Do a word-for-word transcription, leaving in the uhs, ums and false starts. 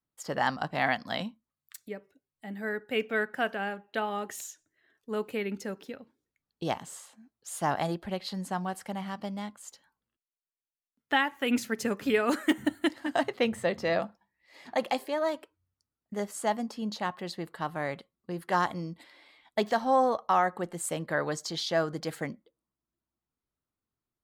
to them, apparently. Yep. And her paper cutout dogs locating Tokyo. Yes. So any predictions on what's going to happen next? Bad things for Tokyo. I think so too. Like, I feel like the seventeen chapters we've covered, we've gotten, like, the whole arc with the sinker was to show the different